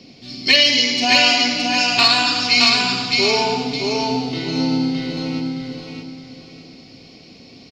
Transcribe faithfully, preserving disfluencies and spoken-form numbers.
Many times I feel cold.